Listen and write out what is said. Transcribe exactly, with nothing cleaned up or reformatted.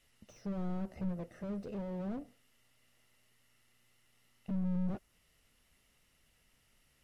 draw kind of a curved area. And